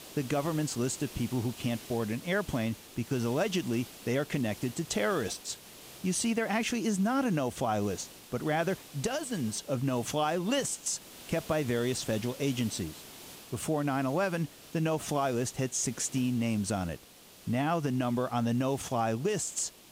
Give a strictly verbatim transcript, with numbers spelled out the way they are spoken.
the government's list of people who can't board an airplane because allegedly they are connected to terrorists. You see, there actually is not a no-fly list, but rather dozens of no-fly lists kept by various federal agencies. Before nine eleven, the no-fly list had sixteen names on it. Now the number on the no-fly lists